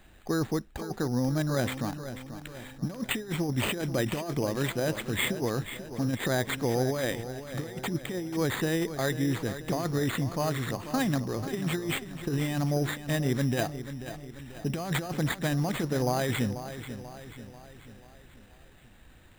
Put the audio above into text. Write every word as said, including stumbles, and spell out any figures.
square foot poker room and restaurant. No tears will be shed by dog lovers, that's for sure, when the tracks go away. Grade two K U S A argues that dog racing causes a high number of injuries to the animals and even death. The dogs often spend much of their lives in